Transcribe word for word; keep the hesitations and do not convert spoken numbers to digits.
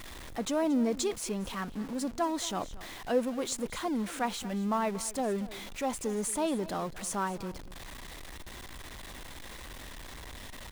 Adjoining the gypsy encampment was a doll shop, over which the cunning freshman Myra Stone, dressed as a sailor doll, presided.